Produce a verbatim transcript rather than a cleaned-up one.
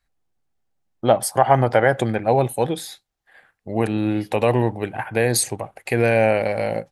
لا بصراحة أنا تابعته من الأول خالص، والتدرج بالأحداث، وبعد كده